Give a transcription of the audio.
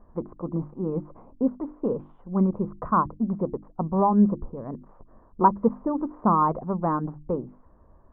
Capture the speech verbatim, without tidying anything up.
of its goodness is, if the fish, when it is cut, exhibits a bronze appearance, like the silver side of a round of beef.